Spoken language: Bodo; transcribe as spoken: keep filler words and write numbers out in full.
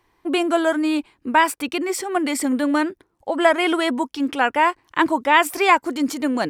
बेंगाल'रनि बास टिकेटनि सोमोन्दै सोंदोंमोन अब्ला रेलवे बुकिं क्लार्कआ आंखौ गाज्रि आखु दिन्थिदोंमोन!